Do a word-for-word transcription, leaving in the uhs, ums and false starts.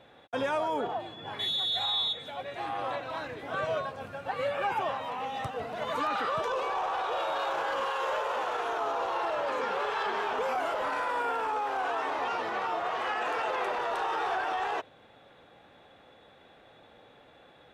Allez, à haut.